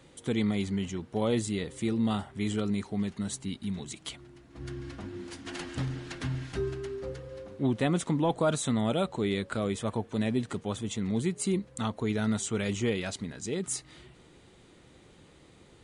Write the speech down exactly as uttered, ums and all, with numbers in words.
prostorima između poezije, filma, vizualnih umetnosti i muzike. U tematskom bloku Ars Sonora, koji je kao i svakog ponedeljka posvećen muzici, a koji danas uređuje Jasmina Zec,